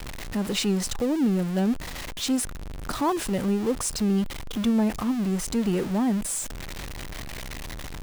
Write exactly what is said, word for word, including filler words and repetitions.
Now that she has told me of them, she confidently looks to me to do my obvious duty at once.